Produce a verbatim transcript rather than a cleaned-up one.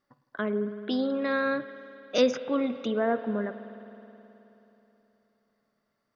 alpina es cultivada como la